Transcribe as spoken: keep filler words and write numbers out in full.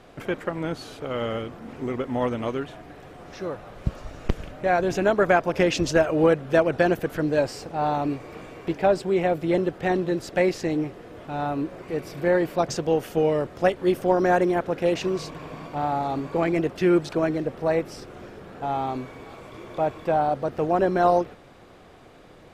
Benefit from this uh, a little bit more than others? Sure. Yeah, there's a number of applications that would that would benefit from this. Um, because we have the independent spacing, um, it's very flexible for plate reformatting applications, um, going into tubes, going into plates. Um, but uh, but the one M L